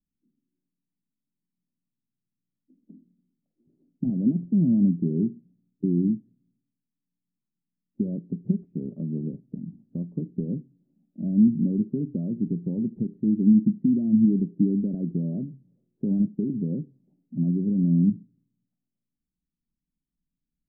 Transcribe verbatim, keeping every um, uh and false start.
Now, the next thing I want to do is get the picture of the listing. So I'll click this, and notice what it does. It gets all the pictures, and you can see down here the field that I grabbed. So I want to save this, and I'll give it a name.